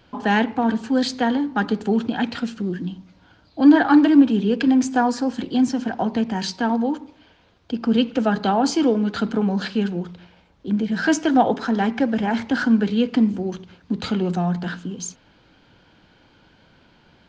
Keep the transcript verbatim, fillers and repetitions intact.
werkbare voorstelle, maar dit word nie uitgevoer nie. Onder andere moet die rekeningsstelsel vir eens en vir altyd herstel word, die korrekte waardasierol moet gepromulgeer word en die register waarop gelyke beregtiging bereken word, moet geloofwaardig wees.